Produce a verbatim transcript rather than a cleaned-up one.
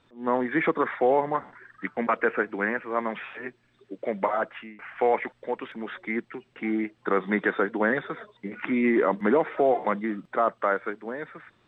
Não existe outra forma de combater essas doenças a não ser o combate forte contra esse mosquito que transmite essas doenças, e que a melhor forma de tratar essas doenças